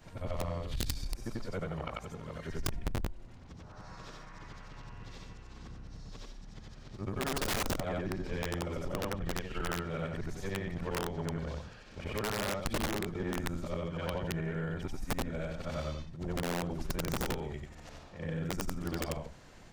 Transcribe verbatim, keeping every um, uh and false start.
Uh, it's eine Masse, the first idea today was I wanted to make sure that I could stay in control of the windmill. I showed her two of the phases of the alternator just to see that um, the windmill was spinning slowly, and this is the result.